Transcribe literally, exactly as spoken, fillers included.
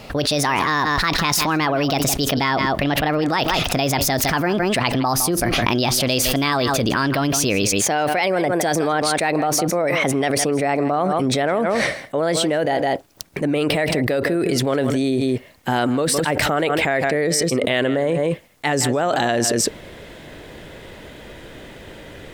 which is our uh, podcast format where we get to speak about pretty much whatever we'd like. Today's episode's covering Dragon Ball Super and yesterday's finale to the ongoing series. So for anyone that doesn't watch Dragon Ball Super or has never seen Dragon Ball in general, I want to let you know that, that the main character Goku is one of the uh, most iconic characters in anime, as well as... as